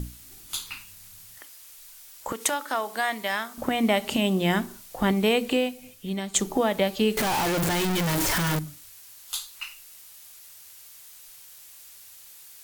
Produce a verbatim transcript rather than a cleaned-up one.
Kutoka Uganda kwenda Kenya kwa ndege inachukua dakika arobaini na tano.